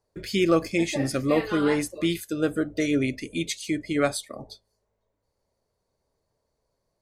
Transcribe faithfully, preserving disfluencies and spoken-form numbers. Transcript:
Q P locations have locally raised beef delivered daily to each Q P restaurant.